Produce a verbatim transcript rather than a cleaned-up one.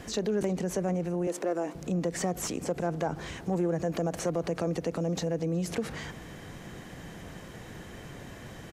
Jeszcze duże zainteresowanie wywołuje sprawa indeksacji. Co prawda mówił na ten temat w sobotę Komitet Ekonomiczny Rady Ministrów.